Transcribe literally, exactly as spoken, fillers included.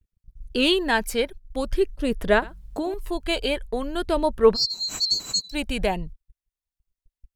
এই নাচের পথিকৃৎরা কুং ফুকে এর অন্যতম প্রভাবকে স্বীকৃতি দেন।